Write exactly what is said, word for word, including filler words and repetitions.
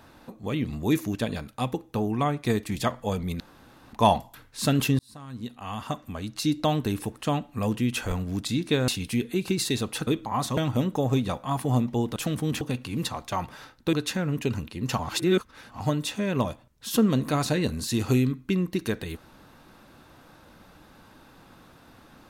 委員會負責人阿卜杜拉嘅住宅外面講，身穿沙爾瓦克米茲當地服裝、留住長鬍子嘅持住 A K 四十七 隊把手槍，響過去由阿富汗布特衝鋒出嘅檢查站對個車輛進行檢查，看車內詢問駕駛人士去邊啲嘅地方。